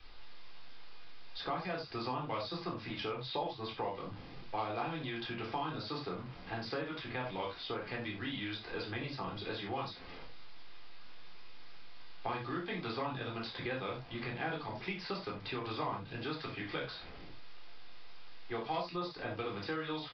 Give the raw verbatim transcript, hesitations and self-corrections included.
SkyCAD's Design by System feature solves this problem by allowing you to define a system and save it to Catalog so it can be reused as many times as you want. By grouping design elements together, you can add a complete system to your design in just a few clicks. Your parts list and bill of materials